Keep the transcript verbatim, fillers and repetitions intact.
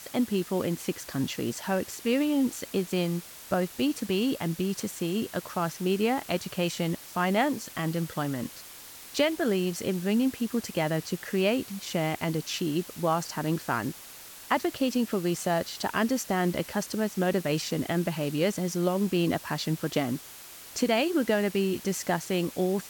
and people in six countries. Her experience is in both B two B and B two C across media, education, finance, and employment. Jen believes in bringing people together to create, share, and achieve whilst having fun. Advocating for research to understand a customer's motivation and behaviors has long been a passion for Jen. Today, we're going to be discussing all